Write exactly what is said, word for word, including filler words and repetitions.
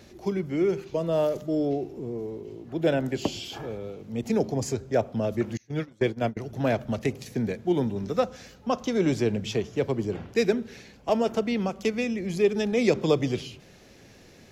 Kulübü bana bu bu dönem bir metin okuması yapma, bir düşünür üzerinden bir okuma yapma teklifinde bulunduğunda da Machiavelli üzerine bir şey yapabilirim dedim. Ama tabii Machiavelli üzerine ne yapılabilir?